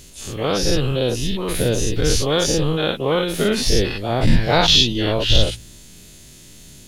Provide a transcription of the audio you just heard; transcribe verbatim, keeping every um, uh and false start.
neunzehnhundertsiebenundvierzig bis neunzehnhundertneunundfünfzig war Harashi die Hauptstadt.